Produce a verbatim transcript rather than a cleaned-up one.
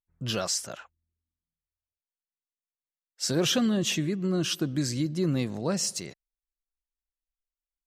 Джастер. Совершенно очевидно, что без единой власти